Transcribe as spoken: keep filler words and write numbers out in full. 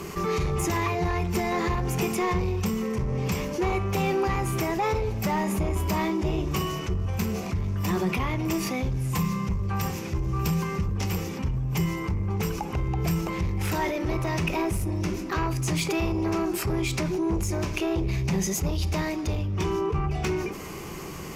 Zwei Leute haben's geteilt mit dem Rest der Welt, das ist ein Ding, aber keinem gefällt's. Vor dem Mittagessen aufzustehen, nur um frühstücken zu gehen, das ist nicht dein Ding.